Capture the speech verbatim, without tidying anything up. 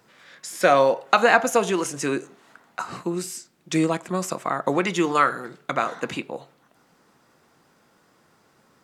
So, of the episodes you listened to, who's do you like the most so far? Or what did you learn about the people?